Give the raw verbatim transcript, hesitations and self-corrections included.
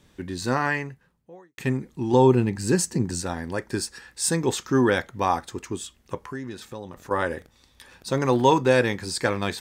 design, or you can load an existing design like this single screw rack box, which was a previous Filament Friday. So I'm going to load that in because it's got a nice